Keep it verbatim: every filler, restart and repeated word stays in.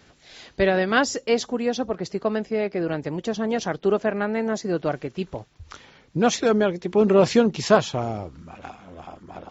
Pero además es curioso porque estoy convencida de que durante muchos años Arturo Fernández no ha sido tu arquetipo. No ha sido mi arquetipo en relación quizás a, a, la, a, la, a la